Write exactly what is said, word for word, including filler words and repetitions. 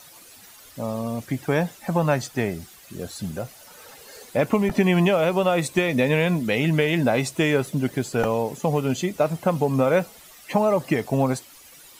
어, 빅토의 Have a Nice Day 였습니다. 애플미트님은요, Have a Nice Day, 내년에는 매일매일 나이스 데이였으면 좋겠어요. 송호준 씨, 따뜻한 봄날에 평화롭게 공원에서